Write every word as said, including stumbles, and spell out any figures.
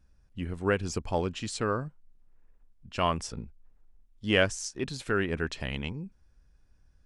You have read his apology, sir? Johnson. Yes, it is very entertaining.